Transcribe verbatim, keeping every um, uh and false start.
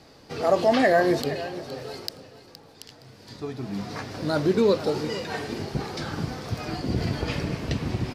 আরো কমে গেছে ছবি তুলবি না ভিডিও করতে